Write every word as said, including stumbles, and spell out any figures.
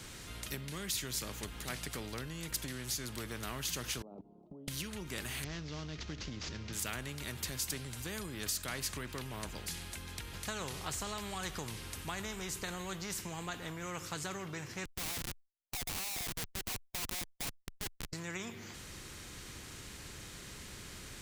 Immerse yourself with practical learning experiences within our Structure Lab, where you will get hands-on expertise in designing and testing various skyscraper marvels. Hello, Assalamualaikum. My name is Technologist Muhammad Amirul Khazarul bin Khair Engineering.